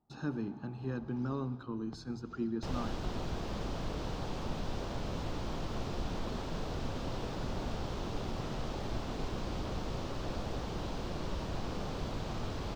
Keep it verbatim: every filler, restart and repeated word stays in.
Heavy, and he had been melancholy since the previous night.